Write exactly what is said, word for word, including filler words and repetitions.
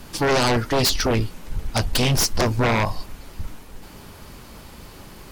for our history against the wall.